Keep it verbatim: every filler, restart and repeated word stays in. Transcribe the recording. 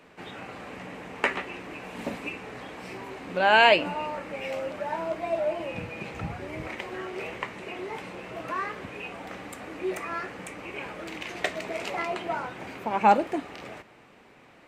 Blay. فعرتها